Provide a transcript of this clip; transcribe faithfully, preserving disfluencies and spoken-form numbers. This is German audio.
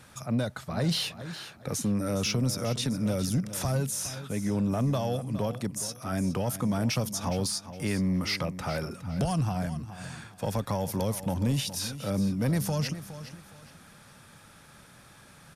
an der Queich. Das ist ein äh, schönes Örtchen in der Südpfalz, Region Landau. Und dort gibt es ein Dorfgemeinschaftshaus im Stadtteil Bornheim. Vorverkauf läuft noch nicht. Ähm, wenn ihr Vorschläge